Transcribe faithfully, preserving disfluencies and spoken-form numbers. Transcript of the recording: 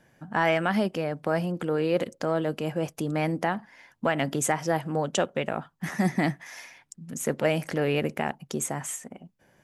Además de que puedes incluir todo lo que es vestimenta, bueno, quizás ya es mucho, pero se puede incluir ca- quizás.